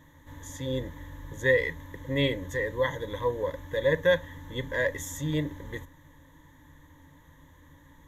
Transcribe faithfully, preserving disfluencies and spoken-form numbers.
س زائد اتنين زائد واحد اللي هو تلاتة، يبقى الس